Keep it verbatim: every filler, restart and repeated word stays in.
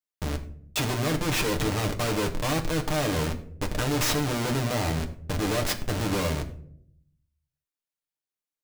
She did not wish her to have either Bob or Carlo or any single living man of the rest of the world.